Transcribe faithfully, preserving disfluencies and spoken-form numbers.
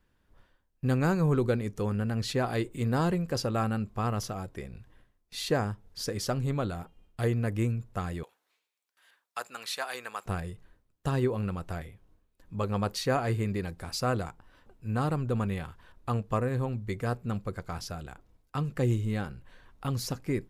Nangangahulugan ito na nang siya ay inaring kasalanan para sa atin, siya sa isang himala ay naging tayo. At nang siya ay namatay, tayo ang namatay. Bagamat siya ay hindi nagkasala, naramdaman niya ang parehong bigat ng pagkakasala, ang kahihiyan, ang sakit,